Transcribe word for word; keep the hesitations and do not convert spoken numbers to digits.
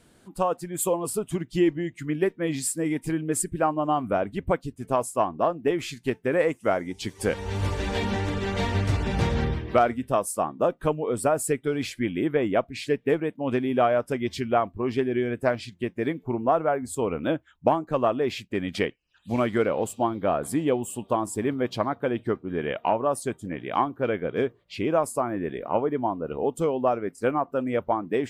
Tatili sonrası Türkiye Büyük Millet Meclisi'ne getirilmesi planlanan vergi paketi taslağından dev şirketlere ek vergi çıktı. Vergi taslağında kamu özel sektör işbirliği ve yap işlet devret modeliyle hayata geçirilen projeleri yöneten şirketlerin kurumlar vergisi oranı bankalarla eşitlenecek. Buna göre Osman Gazi, Yavuz Sultan Selim ve Çanakkale Köprüleri, Avrasya Tüneli, Ankara Garı, şehir hastaneleri, havalimanları, otoyollar ve tren hatlarını yapan dev